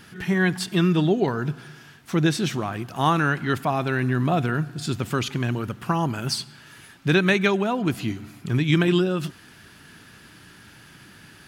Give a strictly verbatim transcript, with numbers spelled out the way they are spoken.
Parents in the Lord, for this is right. Honor your father and your mother. This is the first commandment with a promise, that it may go well with you and that you may live